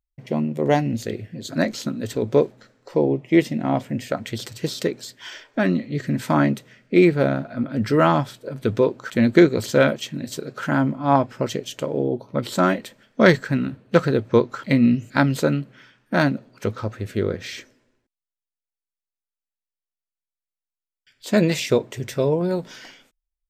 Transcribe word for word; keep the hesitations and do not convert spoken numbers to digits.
John Varanzi. It's an excellent little book called Using R for Introductory Statistics, and you can find either um, a draft of the book doing a Google search, and it's at the cram r project dot org website, or you can look at the book in Amazon and order a copy if you wish. So in this short tutorial